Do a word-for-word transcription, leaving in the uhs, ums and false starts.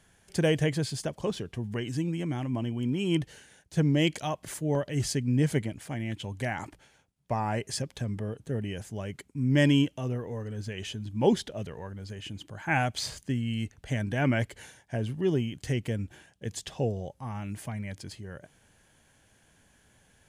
Today takes us a step closer to raising the amount of money we need to make up for a significant financial gap by September thirtieth. Like many other organizations, most other organizations perhaps, the pandemic has really taken its toll on finances here.